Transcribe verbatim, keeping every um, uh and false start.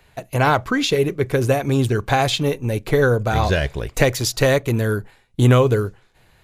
And I appreciate it because that means they're passionate and they care about exactly. Texas Tech, and they're, you know, they're